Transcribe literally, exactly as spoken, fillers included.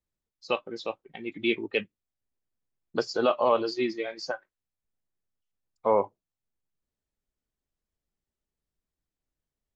صخري صخري يعني كبير وكده. بس لا اه لذيذ يعني سهل. اه